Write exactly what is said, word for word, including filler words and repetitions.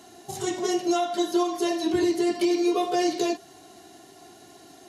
Fragmenten, Aggression, Sensibilität gegenüber Fähigkeit.